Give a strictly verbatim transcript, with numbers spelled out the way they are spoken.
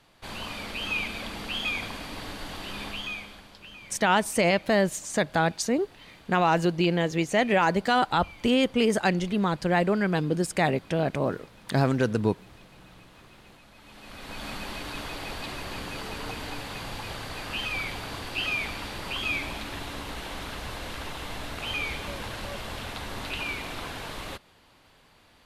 Stars Saif as Sartaj Singh, Nawazuddin, as we said. Radhika Apte plays Anjali Mathur. I don't remember this character at all. I haven't read the book.